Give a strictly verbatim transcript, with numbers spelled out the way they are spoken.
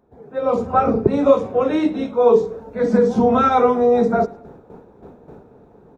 de los partidos políticos que se sumaron en estas